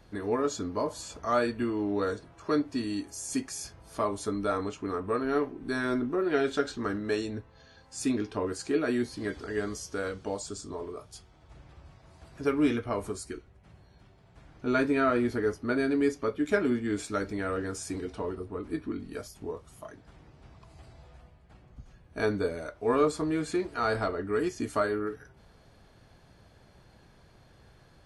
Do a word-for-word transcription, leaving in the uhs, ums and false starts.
Any auras and buffs? I do uh, twenty-six thousand damage with my Burning Eye. Then Burning Eye is actually my main single target skill. I'm using it against uh, bosses and all of that. It's a really powerful skill. The Lightning Arrow I use against many enemies, but you can use Lightning Arrow against single target as well. It will just work fine. And the auras I'm using, I have a Grace. If I